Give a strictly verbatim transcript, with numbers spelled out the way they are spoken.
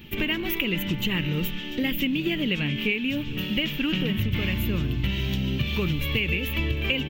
Esperamos que al escucharlos, la semilla del Evangelio dé fruto en su corazón. Con ustedes, el